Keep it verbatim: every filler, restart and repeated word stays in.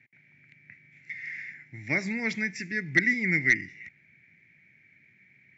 возможно тебе блиновый